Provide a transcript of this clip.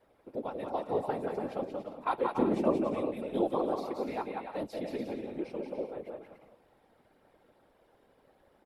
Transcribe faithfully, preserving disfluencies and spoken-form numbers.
不管那套头还是真生，他对真生命令流放到西伯利亚，但其实是与生活完全。